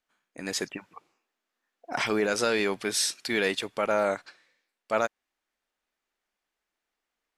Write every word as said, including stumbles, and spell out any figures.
en ese tiempo. Ah, hubiera sabido, pues te hubiera dicho para, para